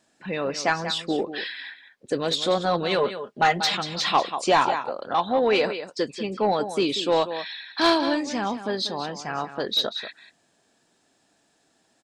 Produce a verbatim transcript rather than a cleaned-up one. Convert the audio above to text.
朋友相处，怎么说呢？我们有蛮常吵架的，然后我也整天跟我自己说啊，我很想要分手，我很想要分手。